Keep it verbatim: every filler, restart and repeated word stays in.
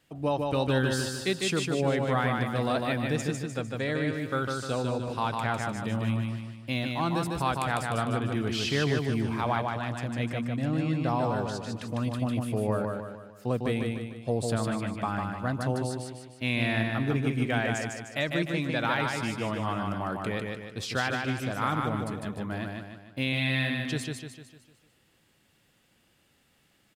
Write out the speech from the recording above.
Wealth Builders, it's, it's your boy, boy Brian Davila, and this is the very first solo podcast I'm doing. And on this podcast, what I'm going to do is share with you how I plan to make a million dollars in twenty twenty-four flipping, wholesaling, and buying rentals. And I'm going to give you guys everything that I see going on in the market, the strategies that I'm going to implement, and just... just